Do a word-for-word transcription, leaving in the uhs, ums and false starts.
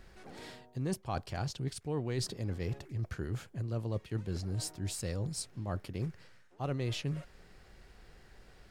In this podcast, we explore ways to innovate, improve, and level up your business through sales, marketing, automation,